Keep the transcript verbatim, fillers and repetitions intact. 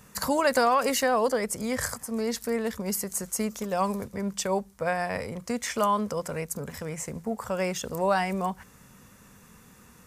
Das Coole daran ist ja, oder, jetzt ich zum Beispiel, ich müsste jetzt eine Zeit lang mit meinem Job äh, in Deutschland oder jetzt möglicherweise in Bukarest oder wo auch immer.